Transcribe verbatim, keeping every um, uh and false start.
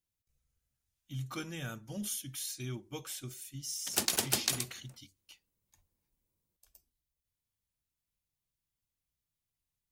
Il connaît un bon succès au box-office et chez les critiques.